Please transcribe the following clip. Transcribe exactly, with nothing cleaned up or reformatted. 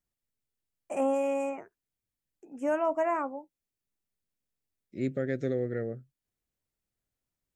Eh, yo lo grabo ¿Y para qué te lo voy a grabar?